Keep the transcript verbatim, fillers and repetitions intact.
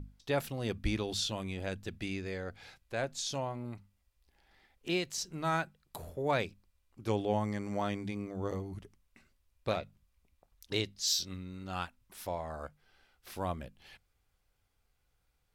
definitely a Beatles song, You Had to Be There. That song, it's not quite The Long and Winding Road, but it's not far from it.